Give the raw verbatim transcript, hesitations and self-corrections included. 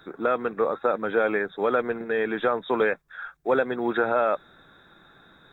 لا من رؤساء مجالس ولا من لجان صلح ولا من وجهاء